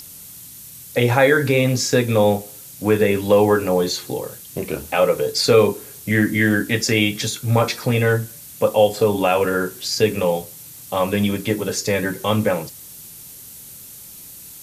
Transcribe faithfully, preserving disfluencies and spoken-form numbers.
a higher gain signal with a lower noise floor okay. out of it. So you're you're it's a just much cleaner but also louder signal um, than you would get with a standard unbalanced.